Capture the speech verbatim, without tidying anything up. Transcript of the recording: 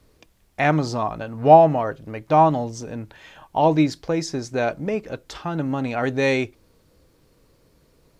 Amazon and Walmart and McDonald's and all these places that make a ton of money, are they